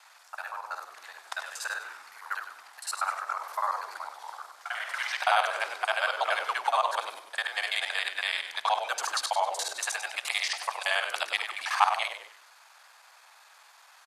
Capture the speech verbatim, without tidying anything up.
It's an indication from them that they would be happy